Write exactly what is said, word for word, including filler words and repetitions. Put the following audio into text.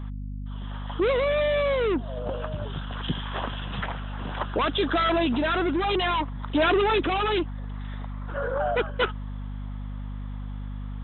Woo-hoo! Watch it, Carly. Get out of his way now. Get out of the way, Carly.